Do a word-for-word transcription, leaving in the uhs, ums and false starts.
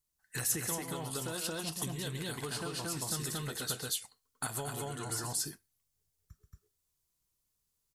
La séquence d'amorçage continue avec la recherche dans le système d'exploitation, avant de le lancer.